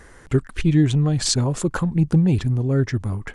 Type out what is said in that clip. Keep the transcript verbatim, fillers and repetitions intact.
Dirk Peters and myself accompanied the mate in the larger boat.